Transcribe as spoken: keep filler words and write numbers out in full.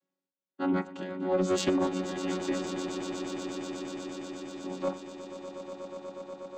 なんだっけ、モールス信号。そうだ。